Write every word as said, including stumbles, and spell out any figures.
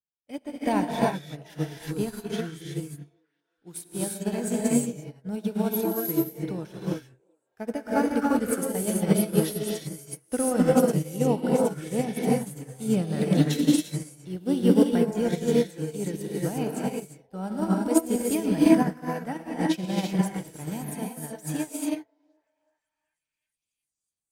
Это также большой успех в жизни. Успех заразителен, но его отсутствие тоже. Когда к вам приходит состояние успешности, стройности, легкости, женственности и энергичности, и вы его поддерживаете и развиваете, то оно постепенно, как вода, начинает распространяться на все